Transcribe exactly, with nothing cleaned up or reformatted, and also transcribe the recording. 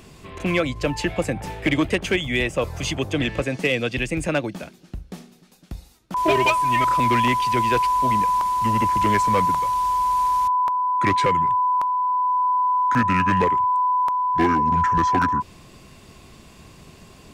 풍력 이 점 칠 퍼센트, 그리고 태초의 유해에서 구십오 점 일 퍼센트의 에너지를 생산하고 있다. 오로바스님은 강돌리의 기적이자 축복이며 누구도 부정해서는 안 된다. 그렇지 않으면 그 늙은 말은 너의 오른편에 서게 될